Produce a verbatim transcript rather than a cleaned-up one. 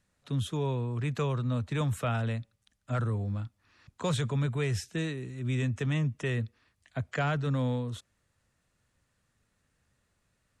un suo ritorno trionfale a Roma. Cose come queste evidentemente accadono